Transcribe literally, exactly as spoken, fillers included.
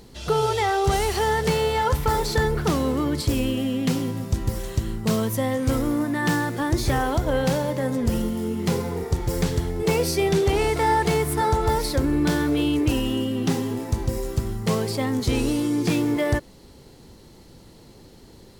姑娘，为何你要放声哭泣？我在路那畔小河等你，你心里到底藏了什么秘密？我想紧紧的。